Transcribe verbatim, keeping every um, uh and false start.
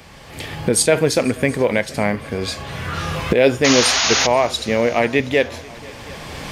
That's definitely something to think about next time, because the other thing was the cost. You know, I did get